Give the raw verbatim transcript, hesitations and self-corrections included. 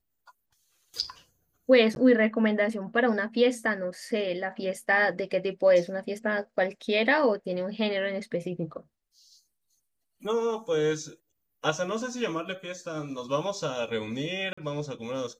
Pues, uy, recomendación para una fiesta, no sé, la fiesta de qué tipo es, una fiesta cualquiera o tiene un género en específico. No, pues, hasta no sé si llamarle fiesta, nos vamos a reunir, vamos a comer unas